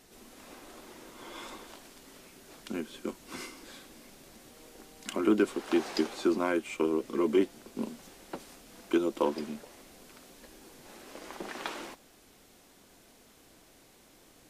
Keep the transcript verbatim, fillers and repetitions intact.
І все. А люди фахівці, всі знають, що робити, ну, підготовлені.